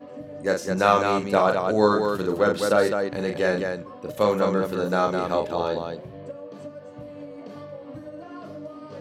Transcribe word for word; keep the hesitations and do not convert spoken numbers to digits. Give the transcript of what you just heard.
That's NAMI dot org for the website, and again, the phone number for the NAMI helpline.